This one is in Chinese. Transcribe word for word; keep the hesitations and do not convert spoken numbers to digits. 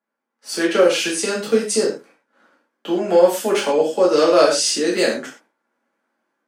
随着时间推进，毒魔复仇获得了邪典